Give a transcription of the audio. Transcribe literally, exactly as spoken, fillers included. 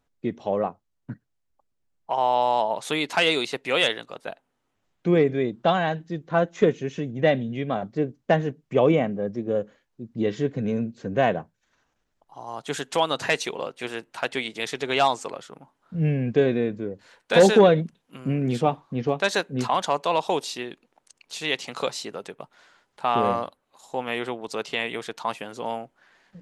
给刨了。哦，所以他也有一些表演人格在。对对，当然这他确实是一代明君嘛，这但是表演的这个也是肯定存在的。哦，就是装的太久了，就是他就已经是这个样子了，是吗？嗯，对对对，但是，包括嗯，嗯，你说，你说你说但是你唐朝到了后期，其实也挺可惜的，对吧？对。他后面又是武则天，又是唐玄宗，